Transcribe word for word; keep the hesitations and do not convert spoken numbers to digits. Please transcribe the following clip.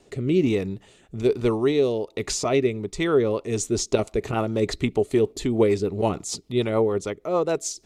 comedian, the the real exciting material is the stuff that kind of makes people feel two ways at once, you know, where it's like, oh, that's